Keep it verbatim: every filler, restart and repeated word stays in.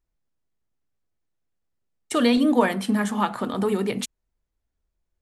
就连英国人听他说话可能都有点。